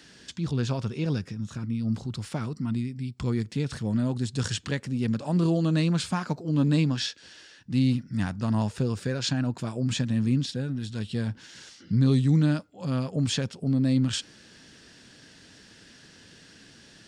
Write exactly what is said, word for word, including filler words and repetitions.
Spiegel is altijd eerlijk. En het gaat niet om goed of fout, maar die, die projecteert gewoon. En ook dus de gesprekken die je met andere ondernemers, vaak ook ondernemers die ja, dan al veel verder zijn, ook qua omzet en winst. Hè. Dus dat je miljoenen uh, omzetondernemers